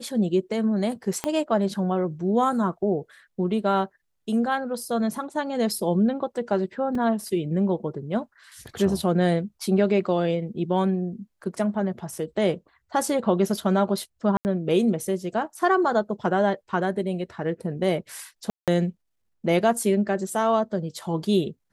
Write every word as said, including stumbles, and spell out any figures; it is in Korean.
애니메이션이기 때문에 그 세계관이 정말로 무한하고 우리가 인간으로서는 상상해낼 수 없는 것들까지 표현할 수 있는 거거든요. 그래서 그쵸. 저는 진격의 거인 이번 극장판을 봤을 때 사실 거기서 전하고 싶어 하는 메인 메시지가 사람마다 또 받아, 받아들이는 게 다를 텐데 저는 내가 지금까지 쌓아왔던 이 적이